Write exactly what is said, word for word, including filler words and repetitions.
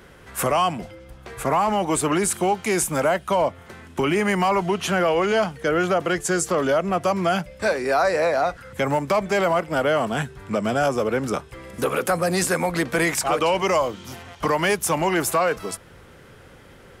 Framo. Framo, ko so bili skoki, sem rekel, polij mi malo bučnega olja, ker veš, da je prek cesta oljarna tam, ne? Ja, ja, ja. Ker bom tam telemark naredil, ne? Da me ne zabremza. Dobro, tam pa niste mogli prek skočiti. A dobro, promet so mogli vstaviti.